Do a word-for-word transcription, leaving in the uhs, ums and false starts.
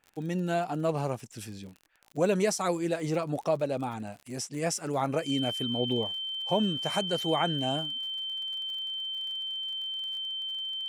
منا أن نظهر في التلفزيون، ولم يسعوا إلى إجراء مقابلة معنا ليسألوا عن رأينا في الموضوع. هم تحدثوا عنا